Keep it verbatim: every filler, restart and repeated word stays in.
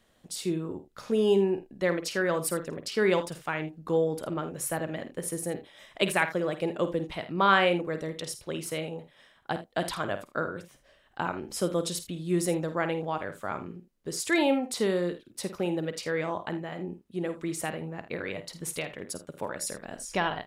to clean their material and sort their material to find gold among the sediment. This isn't exactly like an open pit mine where they're displacing a, a ton of earth. Um, so they'll just be using the running water from the stream to to clean the material and then, you know, resetting that area to the standards of the Forest Service. Got it.